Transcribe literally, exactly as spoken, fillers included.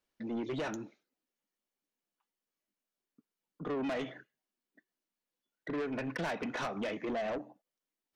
ดีหรือยังรู้ไหมเรื่องนั้นกลายเป็นข่าวใหญ่ไปแล้ว